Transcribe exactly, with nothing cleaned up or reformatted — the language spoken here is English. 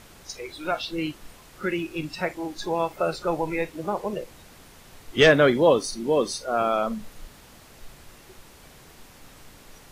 Tiggs was actually pretty integral to our first goal when we opened them up, wasn't it? Yeah, no, he was. He was. Um,